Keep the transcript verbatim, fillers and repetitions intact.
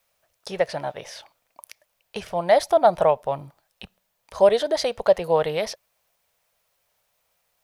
Κοίταξε να δεις. Οι φωνές των ανθρώπων χωρίζονται σε υποκατηγορίες